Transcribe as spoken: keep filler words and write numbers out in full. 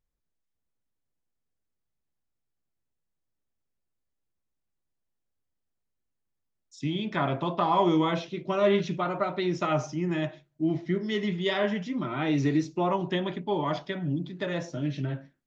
Sim, cara, total. Eu acho que quando a gente para para pensar assim, né, o filme ele viaja demais, ele explora um tema que, pô, eu acho que é muito interessante, né?